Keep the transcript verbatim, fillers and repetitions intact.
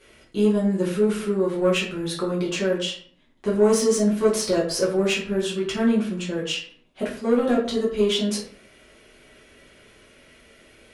even the frou-frou of worshippers going to church, the voices and footsteps of worshippers returning from church, had floated up to the patient's